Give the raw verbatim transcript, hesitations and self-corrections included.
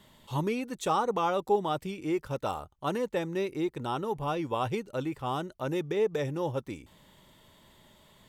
હમીદ ચાર બાળકોમાંથી એક હતા અને તેમને એક નાનો ભાઈ વાહિદ અલી ખાન અને બે બહેનો હતી.